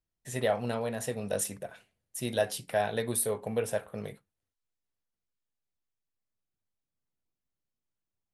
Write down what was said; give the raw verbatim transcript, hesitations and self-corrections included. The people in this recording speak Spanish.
Sería una buena segunda cita. Si la chica le gustó conversar conmigo.